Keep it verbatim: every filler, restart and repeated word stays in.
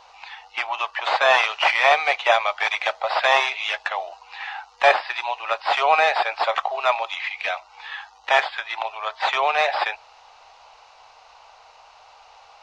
I W sei O C M chiama per I K sei I H U. Test di modulazione senza alcuna modifica. Test di modulazione senza